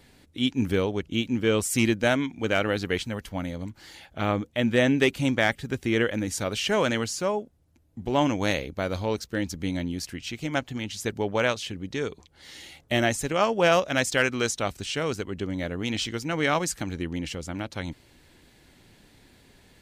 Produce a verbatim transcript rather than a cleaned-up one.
Eatonville, which Eatonville seated them without a reservation. There were twenty of them. Um, and then they came back to the theater and they saw the show, and they were so blown away by the whole experience of being on U Street. She came up to me and she said, well, what else should we do? And I said, oh, well, and I started to list off the shows that we're doing at Arena. She goes, no, we always come to the Arena shows. I'm not talking